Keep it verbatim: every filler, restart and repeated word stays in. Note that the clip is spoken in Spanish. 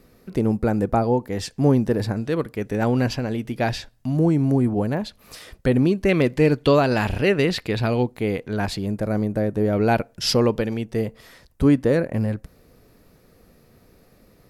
Tiene un plan de pago que es muy interesante porque te da unas analíticas muy muy buenas. Permite meter todas las redes, que es algo que la siguiente herramienta que te voy a hablar solo permite Twitter en el